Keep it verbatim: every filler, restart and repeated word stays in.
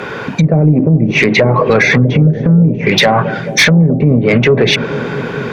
意大利物理学家和神经生理学家生物电研究的